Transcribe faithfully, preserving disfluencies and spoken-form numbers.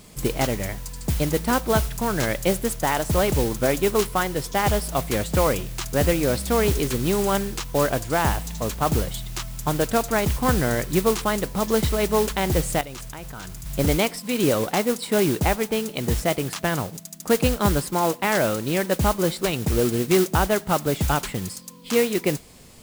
The editor. In the top left corner is the status label where you will find the status of your story, whether your story is a new one or a draft or published. On the top right corner, you will find a publish label and a settings icon. In the next video, I will show you everything in the settings panel. Clicking on the small arrow near the publish link will reveal other publish options. Here you can